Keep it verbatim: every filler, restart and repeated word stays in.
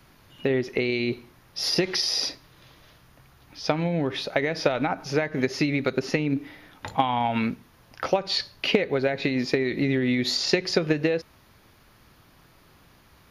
There's a six, some of them were, I guess, uh, not exactly the C V, but the same um, clutch kit was actually, say, either use six of the discs